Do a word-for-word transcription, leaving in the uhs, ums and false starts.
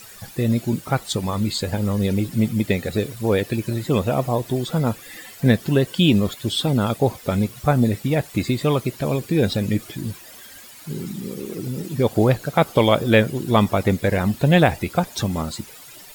lähtee niin kuin katsomaan, missä hän on ja mi- mi- mitenkä se voi. Eli silloin se avautuu sana, hänet tulee kiinnostus sanaa kohtaan, niin paimenetkin jätti siis jollakin tavalla työnsä nyt. Joku ehkä katsoi lampaiden perään, mutta ne lähti katsomaan sitä.